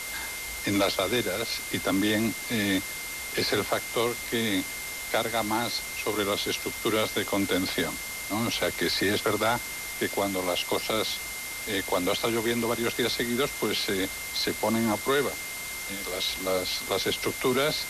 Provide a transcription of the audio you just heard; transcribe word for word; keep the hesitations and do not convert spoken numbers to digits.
en las laderas y también eh, es el factor que carga más sobre las estructuras de contención, ¿no? O sea que sí es verdad que cuando las cosas, eh, cuando está lloviendo varios días seguidos, pues eh, se ponen a prueba eh, las, las, las estructuras